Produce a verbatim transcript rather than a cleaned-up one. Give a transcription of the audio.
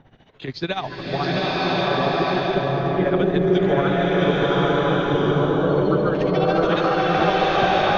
Kicks it out. Wide. Gavin into the corner.